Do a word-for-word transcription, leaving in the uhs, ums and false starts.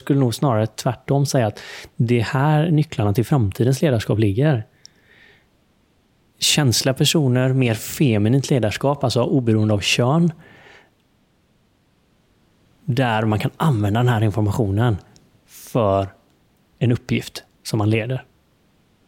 skulle nog snarare tvärtom säga att det är här nycklarna till framtidens ledarskap ligger. Känsliga personer, mer feminint ledarskap, alltså oberoende av kön, där man kan använda den här informationen för en uppgift som man leder.